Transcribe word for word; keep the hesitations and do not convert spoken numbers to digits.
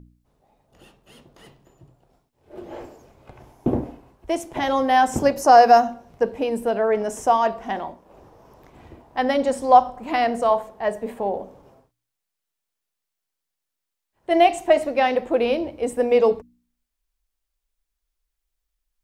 This panel now slips over the pins that are in the side panel, and then just lock the cams off as before. The next piece we're going to put in is the middle.